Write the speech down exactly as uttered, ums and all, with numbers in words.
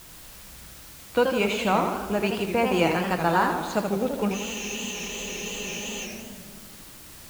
Tot i això, la Viquipèdia en català s'ha pogut cons...